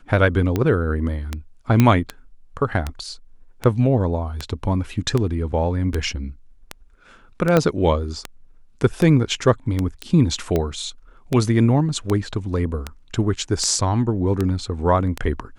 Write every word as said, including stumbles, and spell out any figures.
Had I been a literary man, I might, perhaps, have moralized upon the futility of all ambition. But as it was, the thing that struck me with keenest force was the enormous waste of labor to which this somber wilderness of rotting paper